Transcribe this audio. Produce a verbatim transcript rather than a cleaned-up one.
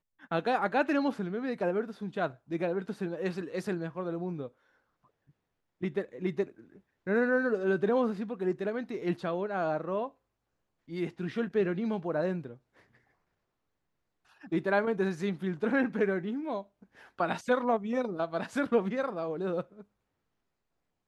Acá, acá tenemos el meme de que Alberto es un chat, de que Alberto es el, es el, es el mejor del mundo. Liter, liter- no, no, no, no, lo, lo tenemos así porque literalmente el chabón agarró y destruyó el peronismo por adentro. Literalmente se, se infiltró en el peronismo para hacerlo mierda, para hacerlo mierda, boludo.